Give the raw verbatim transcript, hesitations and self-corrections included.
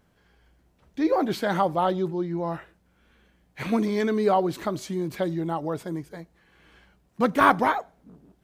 Do you understand how valuable you are? And when the enemy always comes to you and tells you you're not worth anything. But God brought,